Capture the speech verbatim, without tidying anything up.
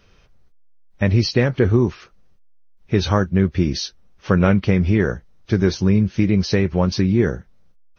And he stamped a hoof. His heart knew peace, for none came here, to this lean feeding save once a year.